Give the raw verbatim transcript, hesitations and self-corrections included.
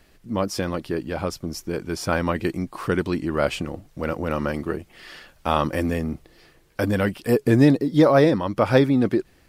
It might sound like your, your husband's the, the same. I get incredibly irrational when I, when I'm angry, um, and then and then I and then yeah, I am. I'm behaving a bit